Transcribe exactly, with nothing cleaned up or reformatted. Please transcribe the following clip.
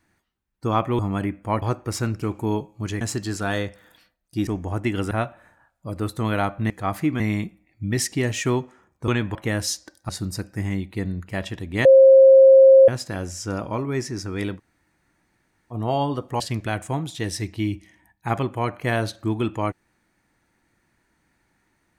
تو آپ لوگ ہماری بہت پسند کو مجھے میسیجز آئے کہ تو بہت ہی غزہ. اور دوستوں اگر آپ نے کافی میں مس کیا شو تو انہیں پوڈکاسٹ آپ سن سکتے ہیں. You can catch it again. Podcast as always is available on all the پوڈکاسٹنگ platforms جیسے کہ ایپل پوڈکاسٹ, گوگل پوڈ